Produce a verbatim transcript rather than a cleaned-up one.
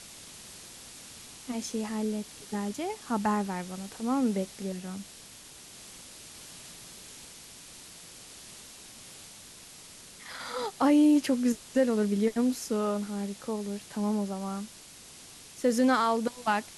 Her şeyi hallet güzelce. Haber ver bana, tamam mı? Bekliyorum. Ay çok güzel olur biliyor musun? Harika olur. Tamam o zaman. Sözünü aldım bak.